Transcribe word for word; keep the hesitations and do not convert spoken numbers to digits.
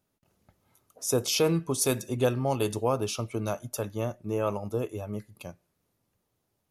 Cette chaîne possède également les droits des championnats italien, néerlandais et américain.